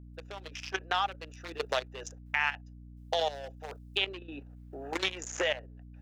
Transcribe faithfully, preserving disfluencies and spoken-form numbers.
The filming should not have been treated like this at all for any reason.